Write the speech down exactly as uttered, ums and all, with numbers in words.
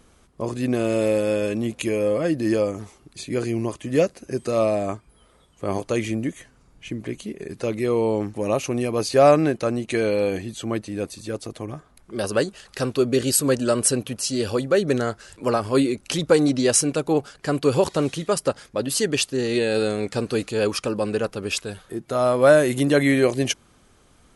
Ordin uh, nik uh, ideia izigarri unartudiat eta hortaik jinduk, simpleki. Eta geho, voilà, sonia bazian eta nik uh, hit sumaiti idatzitiat zatola. Beaz bai, kantoe berri sumait lan zentutzie hoi bai, bena, voilà, hoi klipain idia zentako kantoe hortan klipazta, ba duzie beste uh, kantoik Euskal Bandera eta beste. Eta, bai, egindiak ordin